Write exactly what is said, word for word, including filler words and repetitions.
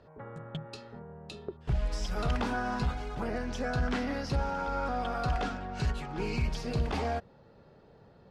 Somehow, when time is up, you need to get